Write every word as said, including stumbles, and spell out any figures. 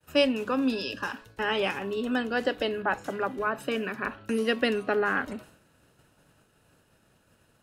เส้นก็มีค่ะอ่าอย่างอันนี้มันก็จะเป็นบัตรสำหรับวาดเส้นนะคะอันนี้จะเป็นตาราง